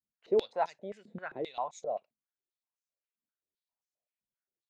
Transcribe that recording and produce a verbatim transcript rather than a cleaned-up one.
其实我在第一次吃海底捞吃到的。